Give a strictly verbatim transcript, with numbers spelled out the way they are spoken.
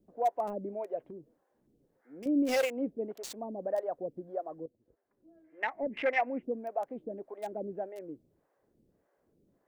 kuwapa ahadi moja tu. Mimi heri nife nikisimama badala ya kuwapigia magoti. Na option ya mwisho mmebakisha ni kuniangamiza mimi.